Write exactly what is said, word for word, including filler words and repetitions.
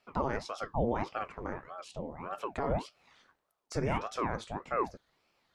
The boys are always going to remember that story if it goes to the editor, goes to a cave.